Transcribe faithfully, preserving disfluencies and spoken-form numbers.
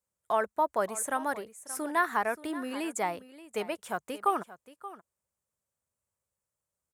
ଅଳ୍ପ ପରିଶ୍ରମରେ ସୁନାହାରଟି ମିଳିଯାଏ, ତେବେ କ୍ଷତି କ'ଣ?